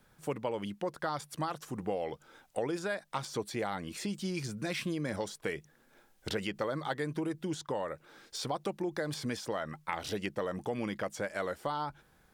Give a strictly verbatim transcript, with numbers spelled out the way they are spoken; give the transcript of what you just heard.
Fotbalový podcast Smart Football o lize a sociálních sítích s dnešními hosty. Ředitelem agentury TwoScore, Svatoplukem Smyslem a ředitelem komunikace L F A